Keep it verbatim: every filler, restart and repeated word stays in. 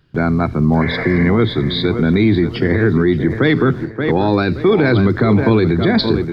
Done nothing more strenuous than sit in an easy chair and read your paper, so all that food hasn't become fully digested.